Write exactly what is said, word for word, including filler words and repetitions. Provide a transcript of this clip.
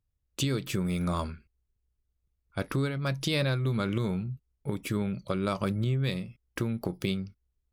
tye ocung i ngom. Ature ma tyene alum alum ocung oloko nyime tung kuping.